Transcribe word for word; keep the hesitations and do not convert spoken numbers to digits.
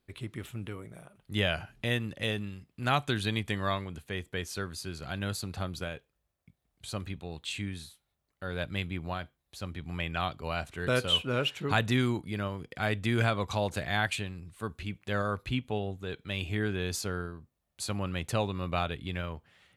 to keep you from doing that. Yeah. And, and not there's anything wrong with the faith-based services. I know sometimes that some people choose, or that may be why some people may not go after it. That's, so that's true. I do, you know, I do have a call to action for people. There are people that may hear this, or someone may tell them about it, you know,